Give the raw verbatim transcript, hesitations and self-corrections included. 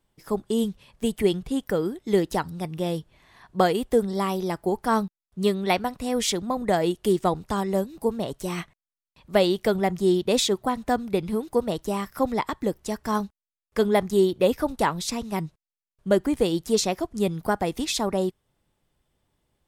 không yên vì chuyện thi cử lựa chọn ngành nghề. Bởi tương lai là của con, nhưng lại mang theo sự mong đợi kỳ vọng to lớn của mẹ cha. Vậy cần làm gì để sự quan tâm định hướng của mẹ cha không là áp lực cho con? Cần làm gì để không chọn sai ngành? Mời quý vị chia sẻ góc nhìn qua bài viết sau đây.